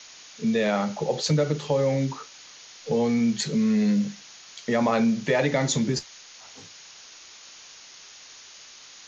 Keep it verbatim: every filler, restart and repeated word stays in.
in der Coop-Center-Betreuung und ähm, ja, mein Werdegang so ein bisschen